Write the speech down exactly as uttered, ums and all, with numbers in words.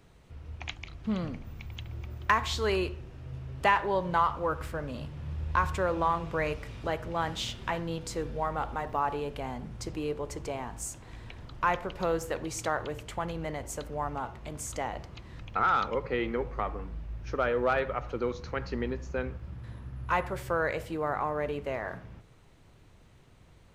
Hmm. Actually, that will not work for me. After a long break, like lunch, I need to warm up my body again to be able to dance. I propose that we start with twenty minutes of warm-up instead. Ah, okay, no problem. Should I arrive after those twenty minutes then? I prefer if you are already there.